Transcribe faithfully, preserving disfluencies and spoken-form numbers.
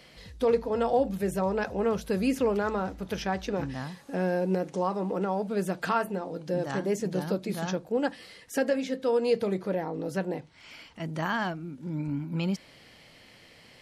Toliko ona obveza, ona, ono što je visilo nama potrošačima uh, nad glavom, ona obveza kazna od da, pedeset do sto tisuća kuna, sada više to nije toliko realno, zar ne? Da, ministar